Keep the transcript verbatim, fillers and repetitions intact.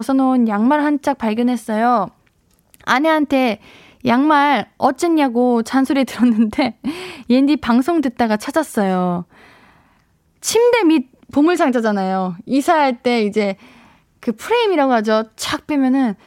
벗어놓은 양말 한 짝 발견했어요. 아내한테 양말 어쨌냐고 잔소리 들었는데 옌디 방송 듣다가 찾았어요. 침대 밑 보물상자잖아요. 이사할 때 이제 그 프레임이라고 하죠. 착 빼면은